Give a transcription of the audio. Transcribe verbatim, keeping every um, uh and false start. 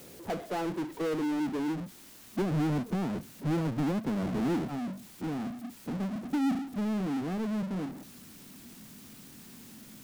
touchdowns he scored in one game. Yeah, he had five. He has the record, I believe. Um, yeah. What do you think?